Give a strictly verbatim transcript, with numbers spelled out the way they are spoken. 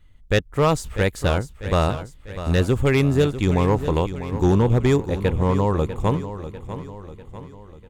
পেট্ৰাছ ফ্ৰেক্সাৰ বা নেজোফেৰিঞ্জেল টিউমাৰৰ ফলত গৌণভাৱেও একেধৰণৰ লক্ষণ